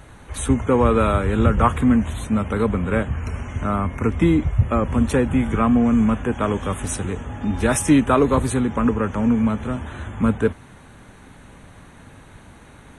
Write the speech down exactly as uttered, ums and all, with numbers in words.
ಸೂಕ್ತವಾದ ಎಲ್ಲ ಡಾಕ್ಯುಮೆಂಟ್ಸ್ನ ತಗೊಬಂದ್ರೆ ಪ್ರತಿ ಪಂಚಾಯತಿ ಗ್ರಾಮ ಒನ್ ಮತ್ತೆ ತಾಲೂಕು ಆಫೀಸಲ್ಲಿ ಜಾಸ್ತಿ ತಾಲೂಕು ಆಫೀಸಲ್ಲಿ ಪಾಂಡವಪುರ ಟೌನ್ಗೆ ಮಾತ್ರ ಮತ್ತೆ